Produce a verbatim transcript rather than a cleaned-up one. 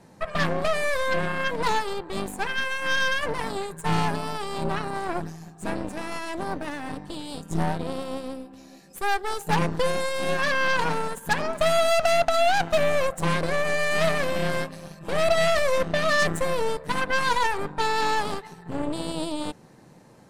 मनलाई बिसानै छैन सम्झना बाँकी छ रे सब सकियो सम्झना बाँकी छ रे हेरे पछि खबर पाए उनी